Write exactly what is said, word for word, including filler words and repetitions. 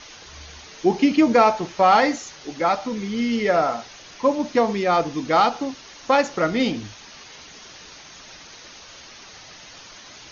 O que, que o gato faz? O gato mia. Como que é o miado do gato? Faz para mim?